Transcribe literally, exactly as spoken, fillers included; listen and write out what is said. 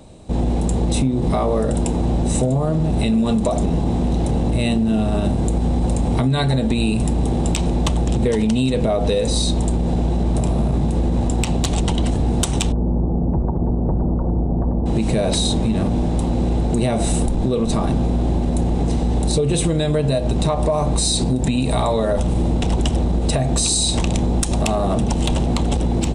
to our form in one button. And uh, I'm not going to be very neat about this. Because, you know, we have little time. So just remember that the top box will be our text um,